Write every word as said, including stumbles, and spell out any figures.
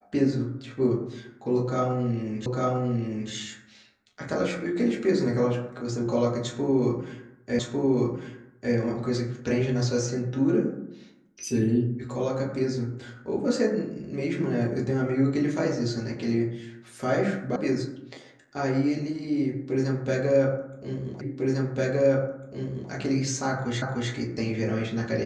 Peso, tipo, colocar uns colocar uns aquelas aqueles pesos, né, aquelas que você coloca, tipo, é tipo, é uma coisa que prende na sua cintura Sei. e coloca peso. Ou você mesmo, né, eu tenho um amigo que ele faz isso, né, que ele faz ba peso. Aí ele, por exemplo, pega um por exemplo, pega um aqueles sacos sacos que tem geralmente na academia